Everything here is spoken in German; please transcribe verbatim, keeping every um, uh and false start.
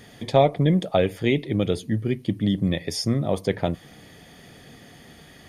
Mittag nimmt Alfred immer das übrig gebliebene Essen aus der Kantine.